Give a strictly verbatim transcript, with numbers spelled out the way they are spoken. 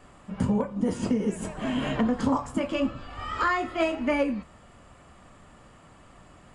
important this is. And the clock's ticking. I think they